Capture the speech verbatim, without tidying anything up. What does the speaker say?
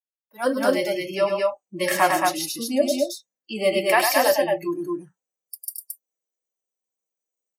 Pronto decidió dejar sus estudios y dedicarse a la pintura.